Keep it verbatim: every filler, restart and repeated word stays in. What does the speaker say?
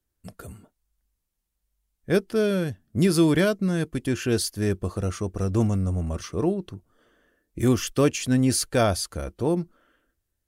Это незаурядное путешествие по хорошо продуманному маршруту и уж точно не сказка о том,